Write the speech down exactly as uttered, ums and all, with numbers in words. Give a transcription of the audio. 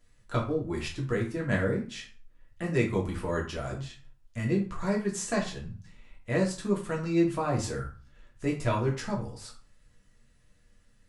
Couple wish to break their marriage, and they go before a judge, and in private session, as to a friendly adviser, they tell their troubles.